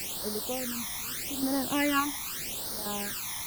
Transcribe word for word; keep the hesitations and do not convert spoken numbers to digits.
yli kolmenkymmenen ajan. Ja